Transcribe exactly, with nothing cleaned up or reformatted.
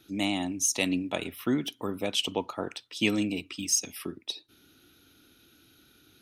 Man standing by a fruit or vegetable cart peeling a piece of fruit.